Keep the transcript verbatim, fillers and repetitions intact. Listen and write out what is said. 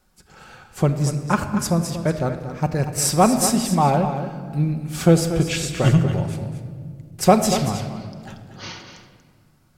Von diesen achtundzwanzig Battern hat er zwanzig Mal einen First Pitch Strike geworfen. zwanzig Mal.